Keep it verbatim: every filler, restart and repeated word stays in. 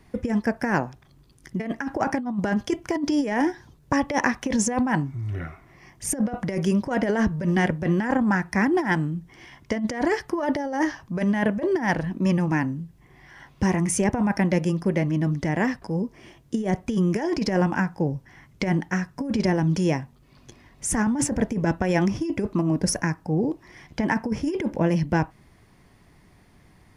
hidup yang kekal, dan aku akan membangkitkan dia pada akhir zaman. Ya. Sebab dagingku adalah benar-benar makanan, dan darahku adalah benar-benar minuman. Barang siapa makan dagingku dan minum darahku, ia tinggal di dalam aku, dan aku di dalam dia. Sama seperti Bapa yang hidup mengutus aku, dan aku hidup oleh Bapa.